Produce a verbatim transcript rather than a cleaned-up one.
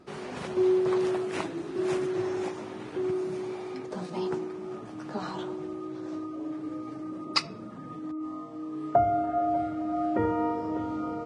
Também, claro.